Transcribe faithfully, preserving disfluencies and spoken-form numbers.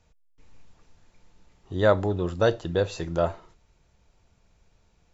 я буду ждать тебя всегда